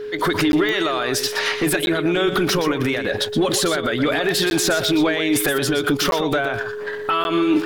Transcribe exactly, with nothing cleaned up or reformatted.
quickly realized is that you have no control over the edit whatsoever. You're edited in certain ways, there is no control there. Um,